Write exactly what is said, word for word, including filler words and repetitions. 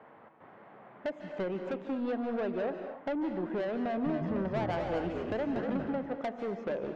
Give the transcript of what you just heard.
Asebter yettak-iyi i waya, armi d-ufiɣ iman-iw ttnemḍareɣ gar yisefra n Xlifla n At Uqasi u Saɛid.